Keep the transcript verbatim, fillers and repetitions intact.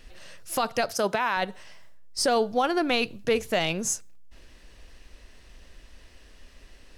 fucked up so bad. So one of the make big things